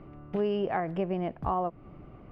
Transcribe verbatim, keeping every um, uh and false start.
We are giving it all